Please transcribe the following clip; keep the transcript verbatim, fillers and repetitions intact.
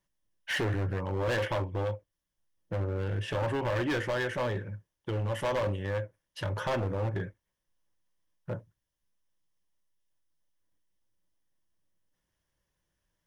是是是，我也差不多。呃，小说反正越刷越上瘾，就是能刷到你想看的东西。嗯